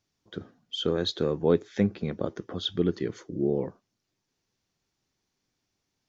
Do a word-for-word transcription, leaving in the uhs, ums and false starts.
so as to avoid thinking about the possibility of war.